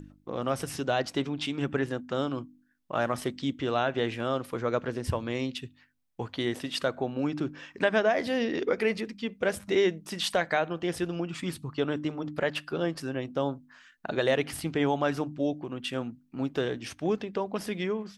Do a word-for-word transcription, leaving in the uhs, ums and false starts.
a nossa cidade teve um time representando a nossa equipe lá, viajando, foi jogar presencialmente, porque se destacou muito. E, na verdade, eu acredito que para ter se destacado não tenha sido muito difícil, porque não tem muito praticantes, né? Então, a galera que se empenhou mais um pouco não tinha muita disputa, então conseguiu